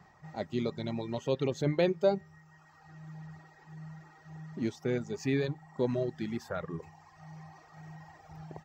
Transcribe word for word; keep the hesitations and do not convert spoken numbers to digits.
Aquí lo tenemos nosotros en venta y ustedes deciden cómo utilizarlo.